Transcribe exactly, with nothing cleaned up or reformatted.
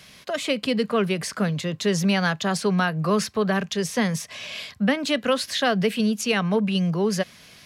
To się kiedykolwiek skończy. Czy zmiana czasu ma gospodarczy sens? Będzie prostsza definicja mobbingu.